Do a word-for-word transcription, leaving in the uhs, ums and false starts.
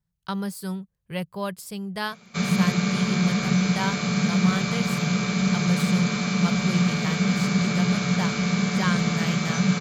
ꯑꯃꯁꯨꯡ ꯔꯦꯀꯣꯔꯗꯁꯤꯡꯗ ꯁꯥꯟꯇꯤꯒꯤ ꯃꯇꯝꯗ ꯀꯃꯥꯟꯗꯔꯁꯤꯡ ꯑꯃꯁꯨꯡ ꯃꯈꯣꯏꯒꯤ ꯂꯥꯟꯃꯤꯁꯤꯡꯒꯤꯗꯃꯛꯇ ꯆꯥꯡ ꯅꯥꯏꯅ